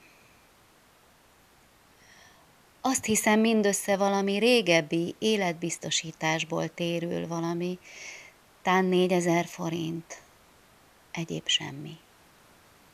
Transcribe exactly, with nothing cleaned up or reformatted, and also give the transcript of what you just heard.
Azt hiszem, mindössze valami régebbi életbiztosításból térül valami, tán négyezer forint, egyéb semmi.